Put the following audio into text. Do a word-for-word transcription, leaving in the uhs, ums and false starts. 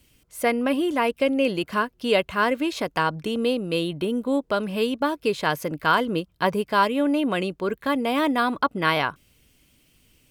Sanamahi lichen ने लिखा कि अठारहवीं शताब्दी में मेइडिंगु पम्हेइबा के शासनकाल में अधिकारियों ने मणिपुर का नया नाम अपनाया।